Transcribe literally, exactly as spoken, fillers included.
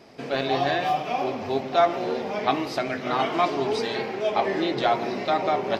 पहले है उपभोक्ता को हम संगठनात्मक रूप से अपनी जागरूकता का